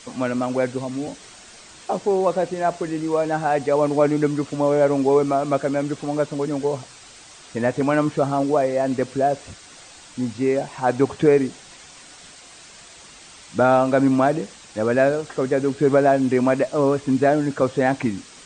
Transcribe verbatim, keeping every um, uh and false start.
mwana mangu yaduhamu afo wakati napo niliwa na haja wanu wanu mjufuma wa rongo makamia mjufuma nga songo nyongo tenate mwana mshwa hangu ya ande plus nije ha doktori ba ngami mwade na bala kauja doktori bala nde mwade oh sinzano ni kausa yakili